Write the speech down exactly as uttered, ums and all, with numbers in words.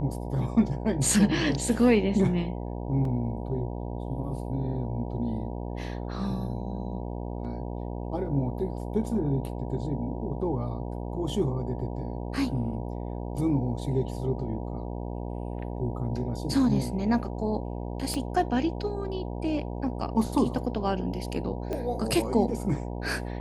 もう捨てたもんじゃないんですす、よね。すごいですね。うん、という気がしますね、本当に。ははい。あれも鉄、鉄でできてて、随分音が、高周波が出てて、あ、はい。うん、頭脳を刺激するというか、こういう感じらしいですね。そうですね。なんかこう、私一回バリ島に行って、なんかあ、そう聞いたですか。ことがあるんですけど、なんか結おお、いい構ですね。